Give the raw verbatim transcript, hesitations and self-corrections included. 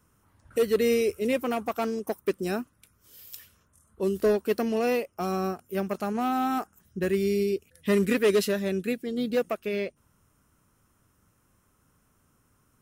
Oke, jadi ini penampakan kokpitnya. Untuk kita mulai uh, yang pertama dari hand grip ya guys ya. Hand grip ini dia pakai